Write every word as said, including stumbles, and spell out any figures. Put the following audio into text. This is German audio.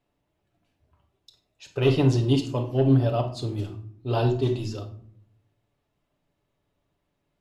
Sprechen Sie nicht von oben herab zu mir, lallte dieser.